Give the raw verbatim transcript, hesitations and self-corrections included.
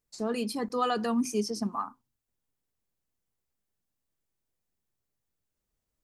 手里却多了东西是什么？